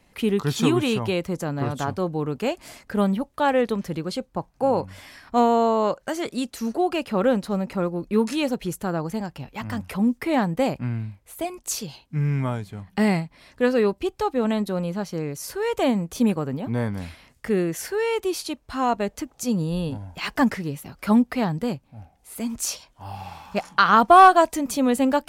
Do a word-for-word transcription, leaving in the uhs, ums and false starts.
귀를 그렇죠, 기울이게 그렇죠. 되잖아요. 그렇죠. 나도 모르게 그런 효과를 좀 드리고 싶었고 음. 어, 사실 이 두 곡의 결은 저는 결국 여기에서 비슷하다고 생각해요. 약간 음. 경쾌한데 음. 센치해. 음, 맞아. 네. 그래서 요 피터 뷰넨존이 사실 스웨덴 팀이거든요. 네네. 그 스웨디시 팝의 특징이 어. 약간 그게 있어요. 경쾌한데 어. 센치. 아... 아바 같은 팀을 생각해